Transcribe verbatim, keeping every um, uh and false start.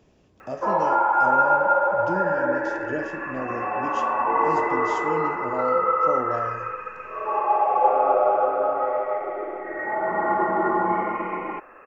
After that, I want to do my next graphic novel, which has been swirling around for a while.